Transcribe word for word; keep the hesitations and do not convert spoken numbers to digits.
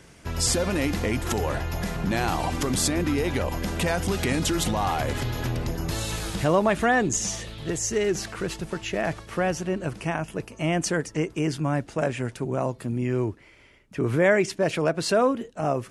seven eight eight four. Now, from San Diego, Catholic Answers Live. Hello, my friends. This is Christopher Check, president of Catholic Answers. It is my pleasure to welcome you to a very special episode of